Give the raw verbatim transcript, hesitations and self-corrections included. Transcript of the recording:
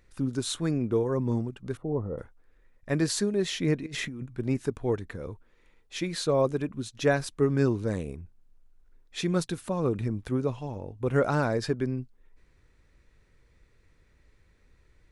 through the swing door a moment before her, and as soon as she had issued beneath the portico, she saw that it was Jasper Milvain. She must have followed him through the hall, but her eyes had been